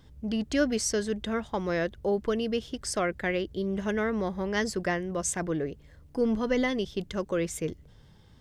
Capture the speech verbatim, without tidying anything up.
দ্বিতীয় বিশ্বযুদ্ধৰ সময়ত ঔপনিৱেশিক চৰকাৰে ইন্ধনৰ মহঙা যোগান বচাবলৈ কুম্ভমেলা নিষিদ্ধ কৰিছিল।